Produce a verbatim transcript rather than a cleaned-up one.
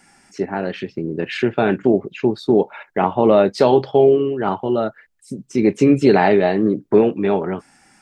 其他的事情，你的吃饭住住宿，然后了交通，然后了这个经济来源，你不用没有任何